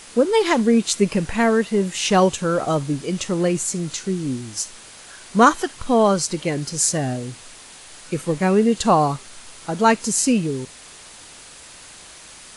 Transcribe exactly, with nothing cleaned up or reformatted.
When they had reached the comparative shelter of the interlacing trees, Moffat paused again to say, "If we're going to talk, I'd like to see you."